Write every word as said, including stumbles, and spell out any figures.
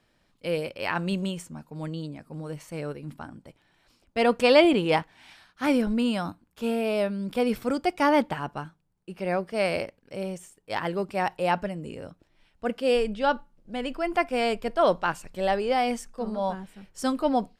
eh, a mí misma como niña, como deseo de infante. Pero ¿qué le diría? Ay, Dios mío, que, que disfrute cada etapa. Y creo que es algo que he aprendido. Porque yo me di cuenta que, que todo pasa, que la vida es como, son como